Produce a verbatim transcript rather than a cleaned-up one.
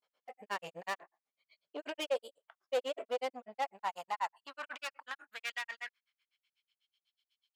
நாயனார். இவருடைய பெயர் வீரமண்ட நாயனார். இவருடைய குலம் வேளாளர்.